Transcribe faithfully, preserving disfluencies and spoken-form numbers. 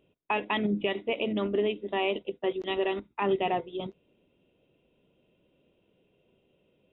Al anunciarse el nombre de Israel, estalló una gran algarabía.